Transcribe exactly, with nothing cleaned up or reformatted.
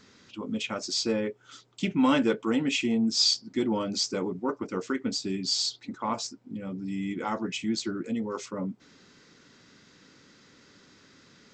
what Mitch has to say. Keep in mind that brain machines, the good ones that would work with our frequencies, can cost, you know, the average user anywhere from